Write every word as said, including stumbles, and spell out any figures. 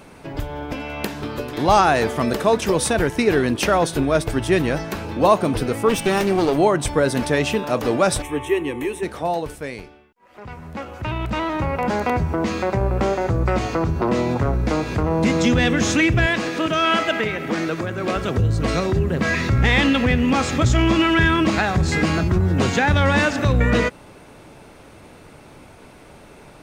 Live from the Cultural Center Theater in Charleston, West Virginia, welcome to the first annual awards presentation of the West Virginia Music Hall of Fame. Did you ever sleep at the foot of the bed when the weather was a whistle cold and the wind was whistling around the house and the moon was ever as gold?